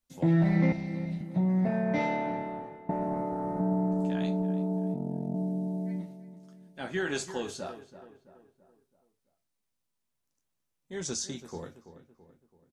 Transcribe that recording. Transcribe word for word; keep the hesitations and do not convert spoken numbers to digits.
Okay. Now here it is close up. Here's a C chord.